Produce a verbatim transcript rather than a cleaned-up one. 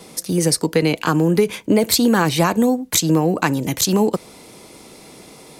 ze skupiny Amundi nepřijímá žádnou přímou ani nepřímou